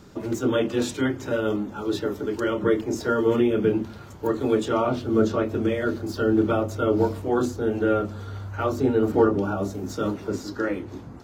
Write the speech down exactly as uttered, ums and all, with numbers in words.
In my district, um, I was here for the groundbreaking ceremony. I've been working with Josh, and much like the mayor, concerned about uh, workforce and uh, housing and affordable housing. So this is great.